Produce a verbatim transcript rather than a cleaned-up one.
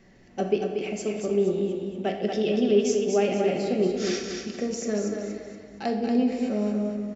a bit a bit hassle for me. But okay, anyways, why I like swimming? Because um, I believe um,